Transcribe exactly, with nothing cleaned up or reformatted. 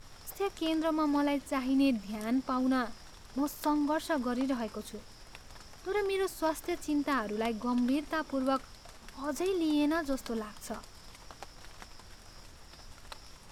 स्वास्थ्य केन्द्रमा मलाई चाहिने ध्यान पाउन म सङ्घर्ष गरिरहेको छु, तर मेरो स्वास्थ्य चिन्ताहरूलाई गम्भीरतापूर्वक अझै लिइएन जस्तो लाग्छ।